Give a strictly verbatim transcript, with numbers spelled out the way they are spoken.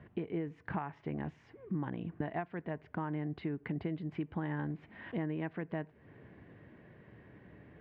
is costing us money. The effort that's gone into contingency plans and the effort that